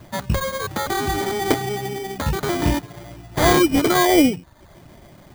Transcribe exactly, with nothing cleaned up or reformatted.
Oh, you know,